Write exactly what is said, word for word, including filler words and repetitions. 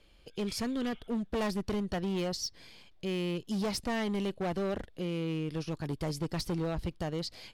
els han donat un plaç de trenta dies eh, i ja està en l'Equador, eh, les localitats de Castelló afectades,